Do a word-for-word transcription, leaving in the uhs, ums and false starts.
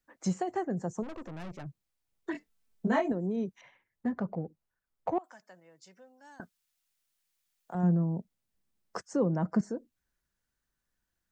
実際多分さ、そんなことないじゃん。ないのに、なんかこう、怖かったのよ。自分が、あの、靴をなくす